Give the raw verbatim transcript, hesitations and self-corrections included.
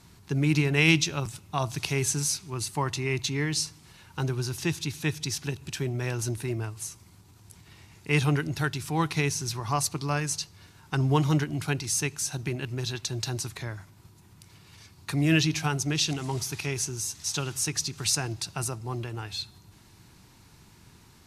The median age of, of the cases was forty-eight years, and there was a fifty fifty split between males and females. eight hundred thirty-four cases were hospitalized, and one hundred twenty-six had been admitted to intensive care. Community transmission amongst the cases stood at sixty percent as of Monday night.